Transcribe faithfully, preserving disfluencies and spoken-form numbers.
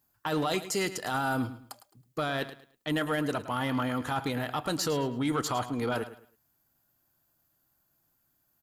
I liked it, um, but I never ended up buying my own copy. And I, up until we were talking about it